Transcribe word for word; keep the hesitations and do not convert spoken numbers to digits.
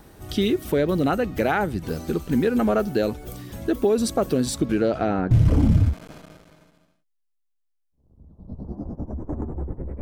que foi abandonada grávida pelo primeiro namorado dela. Depois, os patrões descobriram a...